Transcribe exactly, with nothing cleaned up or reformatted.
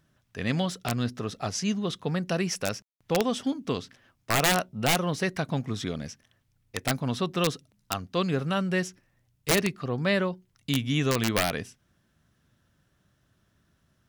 Tenemos a nuestros asiduos comentaristas todos juntos para darnos estas conclusiones. Están con nosotros Antonio Hernández, Eric Romero y Guido Olivares.